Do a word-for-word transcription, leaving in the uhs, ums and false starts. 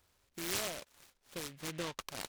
Here is the doctor.